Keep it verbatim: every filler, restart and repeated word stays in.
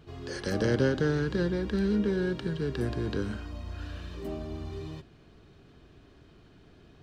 Da, da, da, da, da, da, da, da, da, da, da.